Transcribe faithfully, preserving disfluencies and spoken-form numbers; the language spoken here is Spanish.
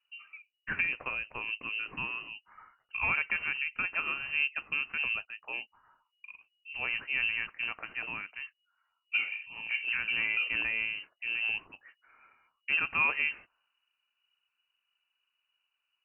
Fíjate con tus ojos, ahora que no se calla lo de ella, pero que no me pecó. Voy a decirle ya que la cambió fuerte. Ya le, ya le, ya le. Y yo todo es.